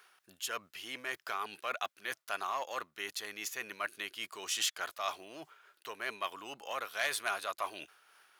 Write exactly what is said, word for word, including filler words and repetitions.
جب بھی میں کام پر اپنے تناؤ اور بے چینی سے نمٹنے کی کوشش کرتا ہوں تو میں مغلوب اور غیظ میں آ جاتا ہوں۔